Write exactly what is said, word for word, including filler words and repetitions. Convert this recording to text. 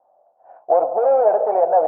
ஒரு குரு இடத்துல என்ன